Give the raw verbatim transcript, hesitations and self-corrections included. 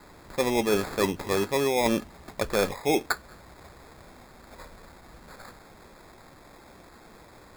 have a little bit of a filter. You probably want like a hook.